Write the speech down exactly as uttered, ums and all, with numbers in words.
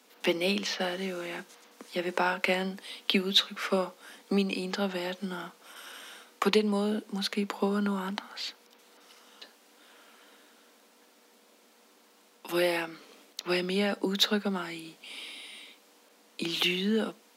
banalt, så er det jo, jeg, jeg vil bare gerne give udtryk for min indre verden, og på den måde måske prøve at nå andres. Hvor jeg, hvor jeg mere udtrykker mig i, i lyde og